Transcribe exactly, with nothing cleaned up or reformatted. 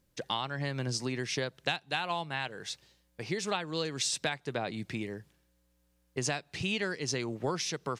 to honor him in his leadership. That, that all matters. But here's what I really respect about you, Peter, is that Peter is a worshiper